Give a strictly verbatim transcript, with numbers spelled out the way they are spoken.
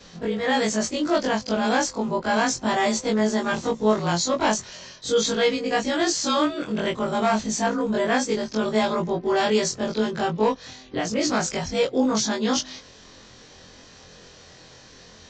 Primera de esas cinco tractoradas convocadas para este mes de marzo por las OPAs. Sus reivindicaciones son, recordaba César Lumbreras, director de Agropopular y experto en campo, las mismas que hace unos años